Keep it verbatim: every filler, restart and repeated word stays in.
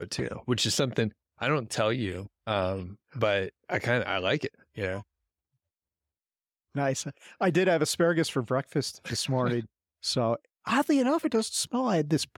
too, which is something I don't tell you, um, but I kind of, I like it, you know? Nice. I did have asparagus for breakfast this morning. So oddly enough, it doesn't smell. I had this